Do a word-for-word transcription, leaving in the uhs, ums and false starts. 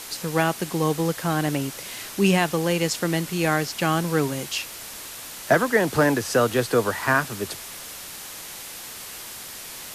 throughout the global economy. We have the latest from N P R's John Ruwitch. Evergrande planned to sell just over half of its